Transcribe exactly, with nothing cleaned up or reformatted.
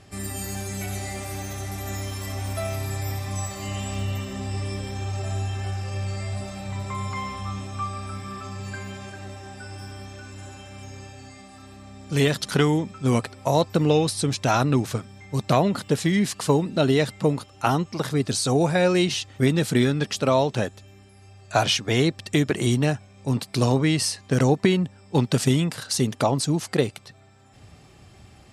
Die Lichtcrew schaut atemlos zum Stern rauf, wo dank der fünf gefundenen Lichtpunkte endlich wieder so hell ist, wie er früher gestrahlt hat. Er schwebt über ihnen und die Lois, der Robin und der Fink sind ganz aufgeregt.